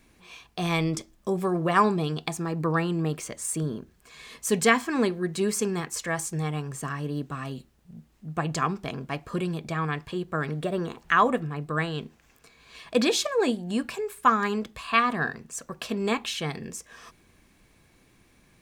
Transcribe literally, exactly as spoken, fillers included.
and overwhelming as my brain makes it seem. So definitely reducing that stress and that anxiety by by dumping, by putting it down on paper and getting it out of my brain. Additionally, you can find patterns or connections